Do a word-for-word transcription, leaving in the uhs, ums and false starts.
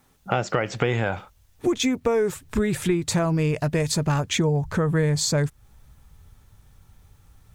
Uh, it's great to be here. Would you both briefly tell me a bit about your careers so far?